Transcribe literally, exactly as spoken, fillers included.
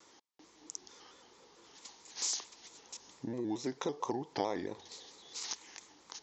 музыка крутая